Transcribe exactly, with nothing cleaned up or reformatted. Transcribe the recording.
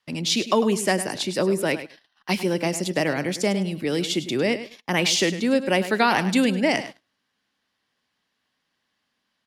And she always says that. She's always like, I feel like I have such a better understanding. You really should do it. And I should do it, but I forgot I'm doing this.